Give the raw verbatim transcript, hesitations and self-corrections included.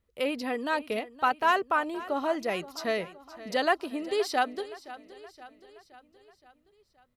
एहि झरनाकेँ पाताल पानी कहल जाइत छै। जलक हिन्दी शब्द